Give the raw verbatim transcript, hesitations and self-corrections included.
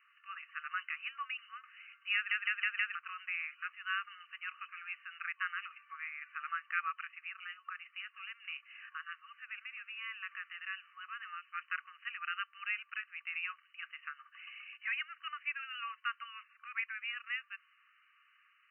de Salamanca. Y el domingo, día de patrón de la ciudad, Monseñor José Luis Retana, el obispo de Salamanca, va a presidir la Eucaristía solemne a las doce del mediodía en la Catedral Nueva. Además va a estar concelebrada por el presbiterio diocesano. Y hoy hemos conocido los datos COVID de viernes.